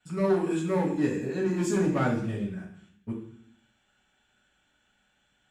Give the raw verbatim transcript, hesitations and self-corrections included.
It's no, it's no, yeah, it's anybody's game now.